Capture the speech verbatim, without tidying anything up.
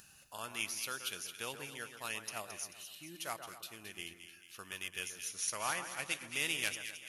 on these searches, building your clientele is a huge opportunity for many businesses. So I, I think many